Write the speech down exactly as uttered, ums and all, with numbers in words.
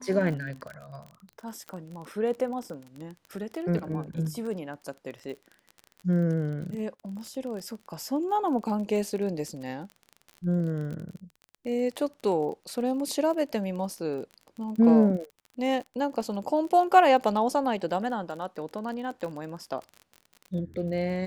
間違いないから。確かにまあ触れてますもんね。触れてるっていうか、まあ一部になっちゃってるし。うん、えー、面白い。そっか、そんなのも関係するんですね。うん、えー、ちょっとそれも調べてみます。なんうかん、ね、なんかその根本からやっぱ直さないとダメなんだなって大人になって思いました。ほんとね。